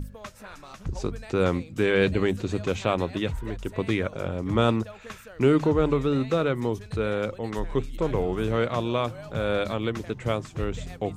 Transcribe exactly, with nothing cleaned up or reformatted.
Så att, eh, det, det var inte så att jag tjänade jättemycket på det. Eh, men nu går vi ändå vidare mot eh, omgång sjutton då. Och vi har ju alla eh, Unlimited Transfers och